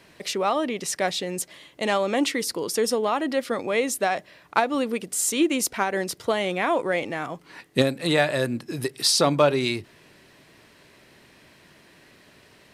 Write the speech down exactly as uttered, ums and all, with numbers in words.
Sexuality discussions in elementary schools. There's a lot of different ways that I believe we could see these patterns playing out right now. And yeah, and th- somebody